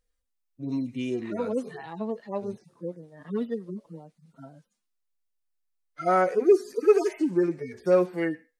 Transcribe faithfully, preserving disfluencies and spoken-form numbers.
when we did. How was that? How was how was recording that? How was your vocal acting class? Uh, it was it was actually really good. So for